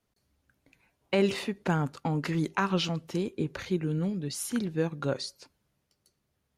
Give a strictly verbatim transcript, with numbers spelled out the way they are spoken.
Elle fut peinte en gris argenté et prit le nom de Silver Ghost.